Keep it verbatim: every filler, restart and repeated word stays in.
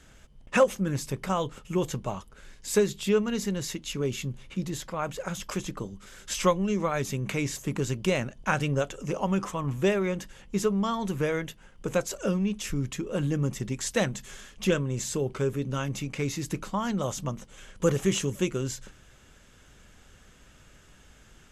Health Minister Karl Lauterbach says Germany is in a situation he describes as critical, strongly rising case figures again, adding that the Omicron variant is a mild variant, but that's only true to a limited extent. Germany saw COVID nineteen cases decline last month, but official figures